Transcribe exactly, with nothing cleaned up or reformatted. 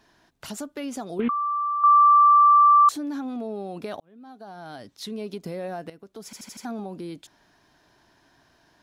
다섯 배 이상 올 순 항목에 얼마가 증액이 되어야 되고 또 새 항목이